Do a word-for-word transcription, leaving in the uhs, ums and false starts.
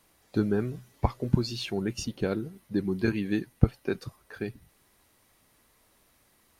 De même, par composition lexicale, des mots dérivés peuvent être créés.